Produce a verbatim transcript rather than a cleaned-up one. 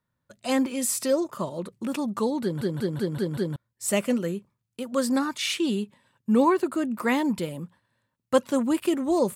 and is still called Little Golden. Secondly, it was not she, nor the good grandame, but the wicked wolf